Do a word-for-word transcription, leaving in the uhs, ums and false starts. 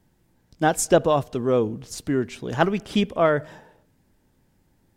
not step off the road spiritually? How do we keep our